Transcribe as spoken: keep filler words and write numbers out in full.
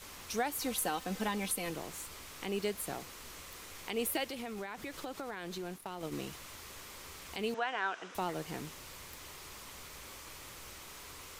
Dress yourself and put on your sandals." And he did so. And he said to him, "Wrap your cloak around you and follow me." And he went out and followed him.